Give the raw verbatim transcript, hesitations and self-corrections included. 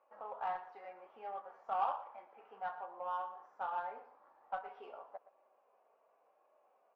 As doing the heel of a sock and picking up along the side of the heel.